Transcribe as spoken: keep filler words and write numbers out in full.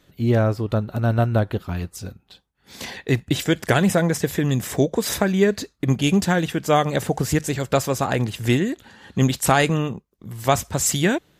eher so dann aneinandergereiht sind. Ich würde gar nicht sagen, dass der Film den Fokus verliert. Im Gegenteil, ich würde sagen, er fokussiert sich auf das, was er eigentlich will, nämlich zeigen, was passiert.